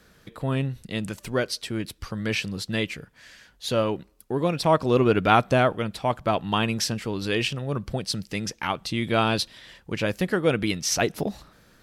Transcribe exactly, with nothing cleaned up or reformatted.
Bitcoin and the threats to its permissionless nature. So we're going to talk a little bit about that. We're going to talk about mining centralization. I'm going to point some things out to you guys, which I think are going to be insightful.